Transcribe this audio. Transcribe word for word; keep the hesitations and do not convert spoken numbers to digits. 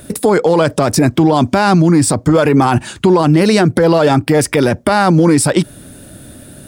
Et voi olettaa, että sinne tullaan päämunissa pyörimään, tullaan neljän pelaajan keskelle päämunissa.